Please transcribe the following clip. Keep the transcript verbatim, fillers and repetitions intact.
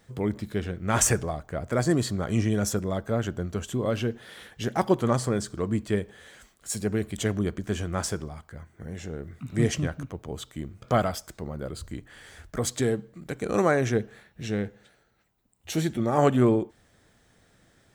politike, že na sedláka. A teraz nemyslím na inžiniera sedláka, že tento štýl, ale že, že ako to na Slovensku robíte, chcete, keď Čech bude pýtať, že na sedláka. Že viešňak po polsky, parast po maďarsky. Proste také normálne, že, že čo si tu náhodil